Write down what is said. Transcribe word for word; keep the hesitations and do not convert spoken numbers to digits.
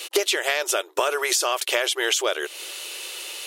Get your hands on buttery soft cashmere sweaters